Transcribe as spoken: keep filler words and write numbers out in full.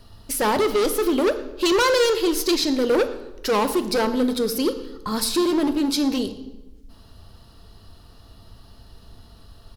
ఈసారి వేసవిలో Himalayan hill స్టేషన్లలో ట్రాఫిక్ జామ్లను చూసి ఆశ్చర్యమనిపించింది.